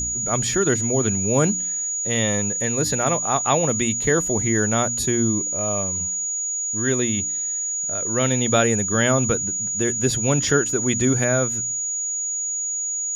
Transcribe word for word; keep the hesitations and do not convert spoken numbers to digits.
I'm sure there's more than one. And and listen, I don't. I, I want to be careful here not to um, really uh, run anybody in the ground. But th- there, this one church that we do have,